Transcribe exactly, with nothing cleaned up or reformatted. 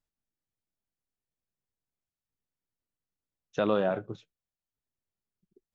चलो यार कुछ